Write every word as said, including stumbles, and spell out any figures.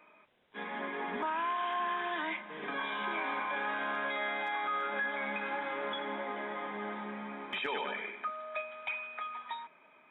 Joy.